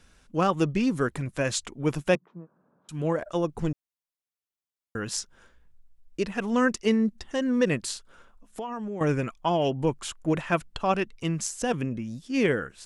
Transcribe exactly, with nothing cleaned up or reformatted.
while the beaver confessed with affection more eloquent words. It had learnt in ten minutes far more than all books would have taught it in seventy years.